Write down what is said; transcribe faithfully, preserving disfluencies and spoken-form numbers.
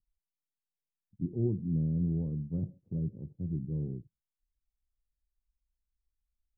The old man wore a breastplate of heavy gold.